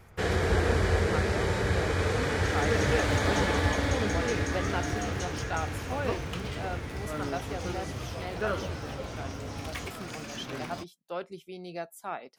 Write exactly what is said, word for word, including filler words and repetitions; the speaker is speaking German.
Wenn natürlich noch startvoll, äh, muss man das ja relativ schnell anschauen können. Was ist ein Unterschied? Da habe ich deutlich weniger Zeit.